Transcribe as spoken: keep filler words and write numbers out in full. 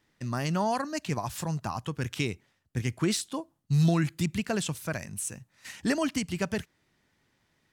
ma enorme che va affrontato. Perché? Perché questo moltiplica le sofferenze. Le moltiplica perché